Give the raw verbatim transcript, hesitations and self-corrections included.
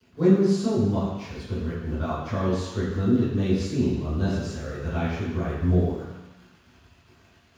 When so much has been written about Charles Strickland, it may seem unnecessary that I should write more.